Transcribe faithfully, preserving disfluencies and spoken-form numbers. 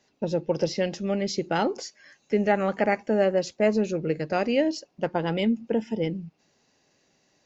Les aportacions municipals tindran el caràcter de despeses obligatòries de pagament preferent.